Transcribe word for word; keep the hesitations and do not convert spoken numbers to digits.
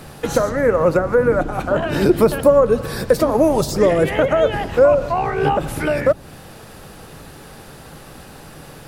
I don't realise that, really. For spiders, it's like a water slide. Yeah, yeah, yeah. Or a log flume.